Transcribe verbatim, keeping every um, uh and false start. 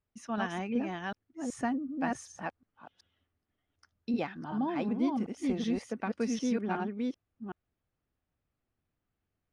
Sur la règle générale, ça ne passe pas. Il y a un moment où vous dites, c'est juste pas possible, hein, lui.